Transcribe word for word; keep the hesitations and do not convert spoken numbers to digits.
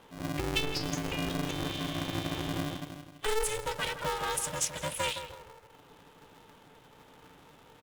安全なご旅行をお過ごしください。